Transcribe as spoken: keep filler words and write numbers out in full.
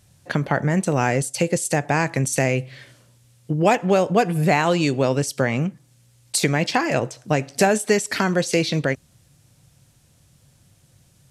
compartmentalize, take a step back and say, what will, what value will this bring to my child? Like, does this conversation bring